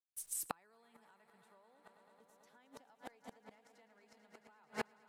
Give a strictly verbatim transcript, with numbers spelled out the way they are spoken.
spiraling out of control, it's time to upgrade to the next generation of the cloud.